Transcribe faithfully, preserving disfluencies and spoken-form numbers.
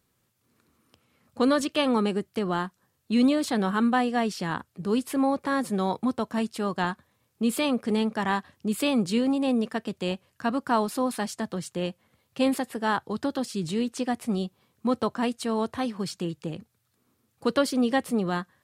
この事件をめぐっては、輸入車の販売会社ドイツモーターズの元会長がにせんきゅうねんからにせんじゅうにねんにかけて株価を操作したとして、検察がおととしじゅういちがつに元会長を逮捕していて、今年にがつには